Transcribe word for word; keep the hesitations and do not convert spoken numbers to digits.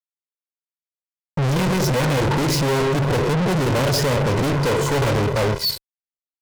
Nieves gana el juicio y pretende llevarse a Pedrito fuera del país.